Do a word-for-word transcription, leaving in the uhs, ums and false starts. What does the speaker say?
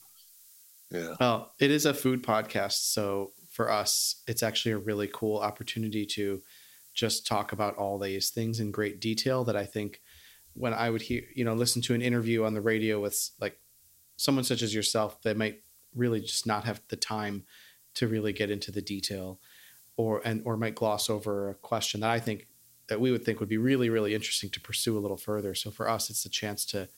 Yeah. Well, it is a food podcast. So for us, it's actually a really cool opportunity to just talk about all these things in great detail that I think when I would hear, you know, listen to an interview on the radio with like someone such as yourself, they might really just not have the time to really get into the detail or, and, or might gloss over a question that I think that we would think would be really, really interesting to pursue a little further. So for us, it's a chance to